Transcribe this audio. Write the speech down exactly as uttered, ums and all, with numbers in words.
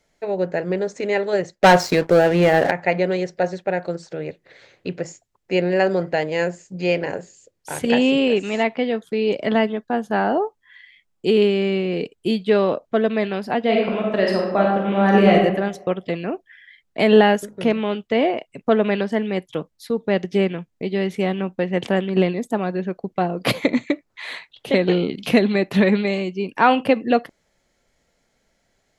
que Bogotá al menos tiene algo de espacio todavía. Acá ya no hay espacios para construir. Y pues tienen las montañas llenas a Sí, casitas. mira que yo fui el año pasado eh, y yo, por lo menos allá hay como tres o cuatro modalidades de transporte, ¿no? En las que Ujú. monté, por lo menos el metro, súper lleno. Y yo decía, no, pues el Transmilenio está más desocupado que, que el, que el metro de Medellín. Aunque lo